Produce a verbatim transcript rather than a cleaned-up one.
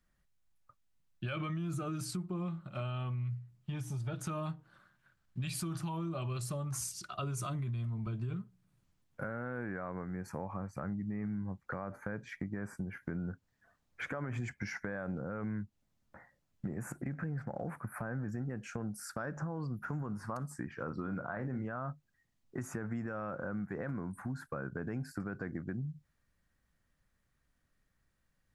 Ja, bei mir ist alles super. Ähm, hier ist das Wetter nicht so toll, aber sonst alles angenehm. Und bei dir? Äh, ja, bei mir ist auch alles angenehm. Hab gerade fertig gegessen. Ich bin, ich kann mich nicht beschweren. Ähm, mir ist übrigens mal aufgefallen, wir sind jetzt schon zwanzig fünfundzwanzig, also in einem Jahr ist ja wieder ähm, W M im Fußball. Wer denkst du, wird da gewinnen?